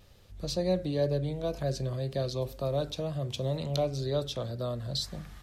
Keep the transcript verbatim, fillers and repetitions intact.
پس اگر بی‌ادبی اینقدر هزینه‌های گزاف دارد چرا همچنان اینقدر زیاد شاهد آن هستیم؟